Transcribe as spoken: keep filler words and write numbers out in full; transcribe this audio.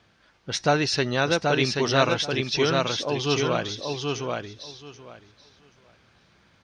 Està dissenyada per imposar restriccions als usuaris.